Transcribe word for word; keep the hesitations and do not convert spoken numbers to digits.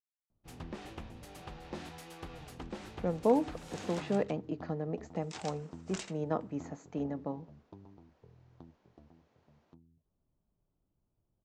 From both a social and economic standpoint, this may not be sustainable.